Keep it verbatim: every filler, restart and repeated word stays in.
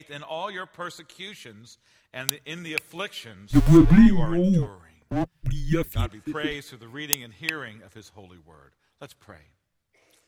in all your persecutions and in the afflictions you are enduring. God be praised through the reading and hearing of his holy word. Let's pray.